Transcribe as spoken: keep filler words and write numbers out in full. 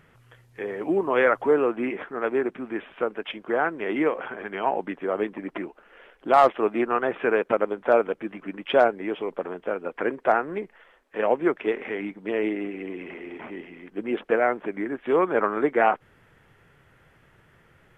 Eh, uno era quello di non avere più di sessantacinque anni, e io ne ho obiettivamente di più. L'altro di non essere parlamentare da più di quindici anni, io sono parlamentare da trenta anni. È ovvio che i miei, le mie speranze di elezione erano legate